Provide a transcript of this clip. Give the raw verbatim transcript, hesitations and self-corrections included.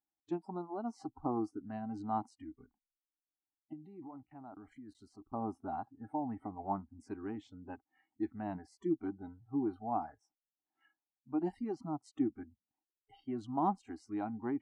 Gentlemen, let us suppose that man is not stupid. Indeed, one cannot refuse to suppose that, if only from the one consideration that if man is stupid, then who is wise? But if he is not stupid, he is monstrously ungrateful.